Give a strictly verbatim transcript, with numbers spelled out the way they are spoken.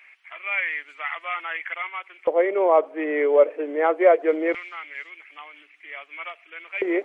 حراي بزعبانا يكرامات انتقينو أبدي ورحي ميازي أجميرنا نيرو نحنا ونسكي أزمرات لنغيي